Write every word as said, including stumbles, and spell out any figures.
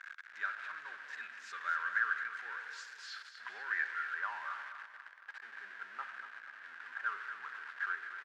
The autumnal tints of our American forests, glorious as they are, tint into nothing in comparison with its trees.